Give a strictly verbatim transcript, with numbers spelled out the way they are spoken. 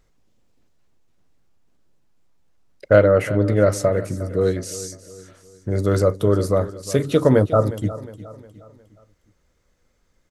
Cara, eu acho muito engraçado aqueles dois, aqueles dois atores lá. Você que tinha comentado que